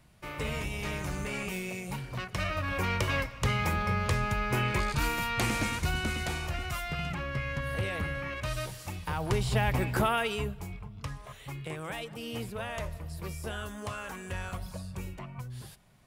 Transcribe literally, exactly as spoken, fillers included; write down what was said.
I wish I could call you and write these words with someone else.